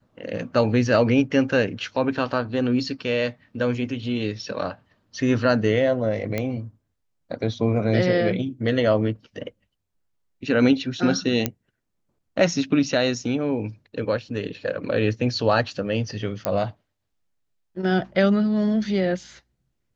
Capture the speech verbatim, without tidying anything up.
É, talvez alguém tenta, descobre que ela tá vendo isso e quer dar um jeito de, sei lá, se livrar dela. É bem. A pessoa realmente é É, bem, bem legal. Bem- geralmente costuma aham. ser. É, esses policiais assim, eu, eu gosto deles, cara. Mas tem SWAT também, você já ouviu falar? Não, eu não, não vi essa.